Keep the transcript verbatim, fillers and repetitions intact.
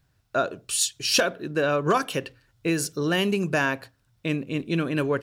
uh, shut the rocket is landing back in, in you know in a